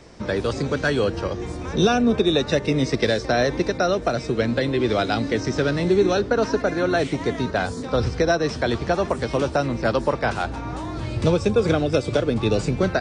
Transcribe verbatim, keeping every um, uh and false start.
dos cincuenta y ocho. La Nutrileche aquí ni siquiera está etiquetado para su venta individual, aunque sí se vende individual, pero se perdió la etiquetita. Entonces queda descalificado porque solo está anunciado por caja. novecientos gramos de azúcar, veintidós cincuenta.